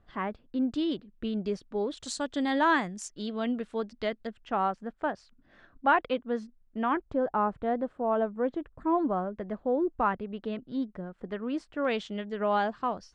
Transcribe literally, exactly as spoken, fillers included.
had indeed been disposed to such an alliance even before the death of Charles the First. But it was not till after the fall of Richard Cromwell that the whole party became eager for the restoration of the royal house.